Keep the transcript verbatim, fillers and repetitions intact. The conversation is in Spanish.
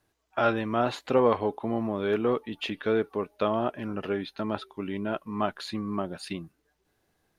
Además trabajó como modelo y chica de portada en la revista masculina Maxim Magazine.